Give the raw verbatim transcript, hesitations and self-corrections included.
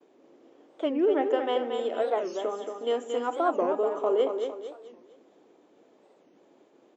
Can you recommend me a restaurant near Singapore Bible College?